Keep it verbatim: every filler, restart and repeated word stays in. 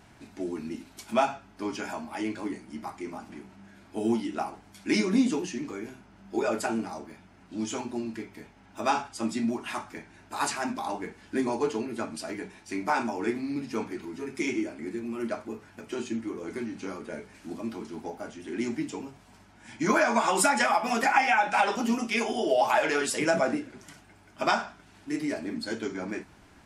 半年係嘛？到最後馬英九贏二百幾萬票，好熱鬧。你要呢種選舉啊，好有爭拗嘅，互相攻擊嘅，係嘛？甚至抹黑嘅，打餐飽嘅。另外嗰種你就唔使嘅，成班茂利咁啲橡皮圖章啲機器人嚟嘅啫，咁樣入入張選票落去，跟住最後就係胡錦濤做國家主席。你要邊種啊？如果有個後生仔話俾我聽，哎呀，大陸嗰種都幾好嘅和諧啊，你去死啦，快啲，係嘛？呢啲人你唔使對佢有咩